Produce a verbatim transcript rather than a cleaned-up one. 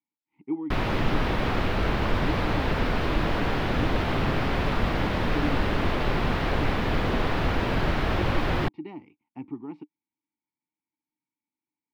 It were today at Progressive.